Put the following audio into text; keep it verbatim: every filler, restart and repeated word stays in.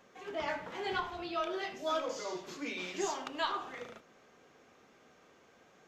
There, and then offer me your lips. What? Oh, please. You're not.